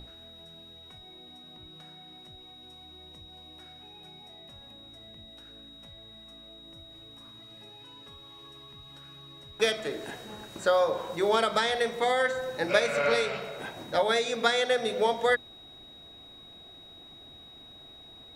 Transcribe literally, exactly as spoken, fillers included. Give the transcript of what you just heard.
Get to. So you want to band them first, and basically the way you band them, you one person.